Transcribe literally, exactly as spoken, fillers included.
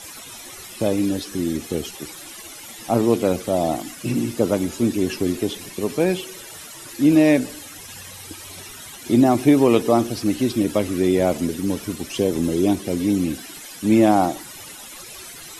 θα είναι στη θέση τους. Αργότερα θα καταργηθούν και οι σχολικές επιτροπές. Είναι, είναι αμφίβολο το αν θα συνεχίσει να υπάρχει ΔΕΙΑΡ με τη μορφή που ξέρουμε ή αν θα γίνει μια